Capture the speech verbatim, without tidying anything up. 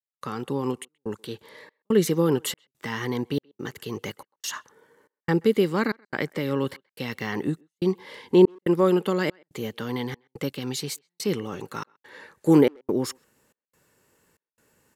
koskaan tuonut julki, olisi voinut selittää hänen pienemmätkin tekonsa. Hän piti varata, ettei ollut hetkeäkään yksin, niin en voinut olla tietoinen hänen tekemisistä silloinkaan, kun en usko.